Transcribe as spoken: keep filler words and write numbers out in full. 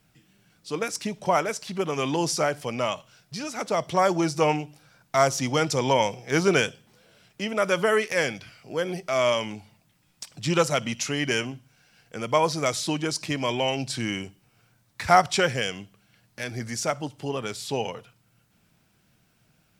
So let's keep quiet. Let's keep it on the low side for now. Jesus had to apply wisdom as he went along, isn't it? Even at the very end, when um, Judas had betrayed him, and the Bible says that soldiers came along to capture him, and his disciples pulled out a sword.